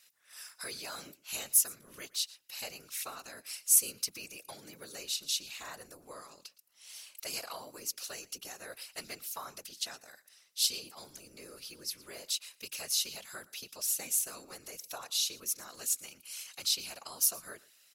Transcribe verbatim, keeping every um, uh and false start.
Her young, handsome, rich, petting father seemed to be the only relation she had in the world. They had always played together and been fond of each other. She only knew he was rich because she had heard people say so when they thought she was not listening, and she had also heard